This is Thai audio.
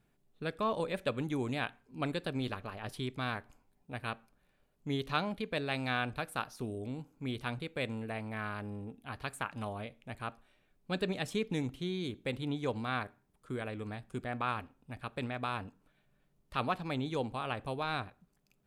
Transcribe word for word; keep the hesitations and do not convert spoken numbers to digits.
แล้วก็ โอ เอฟ ดับเบิลยู เนี่ยมันก็จะมีหลากหลายอาชีพมากนะครับมีทั้งที่เป็นแรงงานทักษะสูงมีทั้งที่เป็นแรงงานทักษะน้อยนะครับมันจะมีอาชีพหนึ่งที่เป็นที่นิยมมากคืออะไรรู้ไหมคือแม่บ้านนะครับเป็นแม่บ้านถามว่าทำไมนิยมเพราะอะไรเพราะว่า